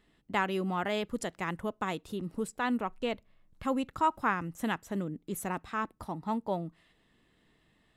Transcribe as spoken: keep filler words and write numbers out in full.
ดาริล มอเร่ผู้จัดการทั่วไปทีมฮูสตันร็อกเก็ตทวิตข้อความสนับสนุนอิสรภาพของฮ่องกง